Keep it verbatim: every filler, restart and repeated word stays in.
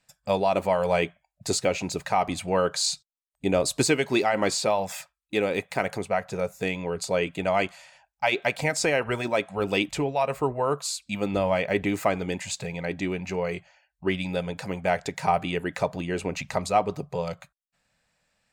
a lot of our like discussions of Cobby's works. You know, specifically I myself, you know, it kind of comes back to that thing where it's like, you know, I, I, I can't say I really like relate to a lot of her works, even though I, I do find them interesting and I do enjoy reading them and coming back to Cobby every couple of years when she comes out with a book.